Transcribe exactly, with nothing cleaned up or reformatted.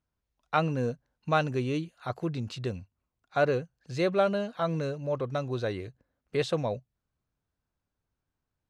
आंनो मानगैयै आखु दिन्थिदों आरो जेब्लानो आंनो मदद नांगौ जायो बे समाव